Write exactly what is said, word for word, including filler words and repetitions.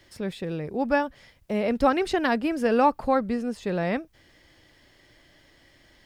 של אובר. הם טוענים שנהגים זה לא ה-core business שלהם.